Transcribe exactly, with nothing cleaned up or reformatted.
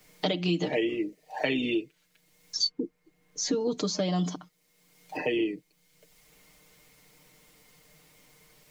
aragayda hay hay si uu tusaynanta hay